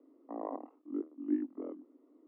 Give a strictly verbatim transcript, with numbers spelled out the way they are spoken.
uh, leave that